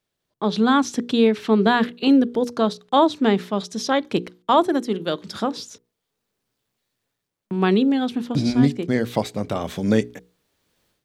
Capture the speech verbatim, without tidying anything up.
als laatste keer vandaag in de podcast als mijn vaste sidekick. Altijd natuurlijk welkom te gast. Maar niet meer als mijn vaste sidekick. Niet meer vast aan tafel, nee.